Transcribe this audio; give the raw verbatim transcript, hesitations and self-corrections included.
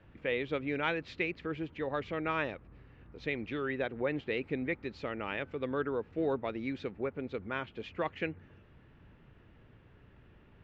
phase of United States versus Johar Tsarnaev, the same jury that Wednesday convicted Tsarnaev for the murder of four by the use of weapons of mass destruction